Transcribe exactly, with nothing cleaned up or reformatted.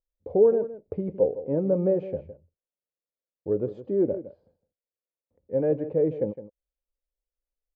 important people in the mission were the students in education.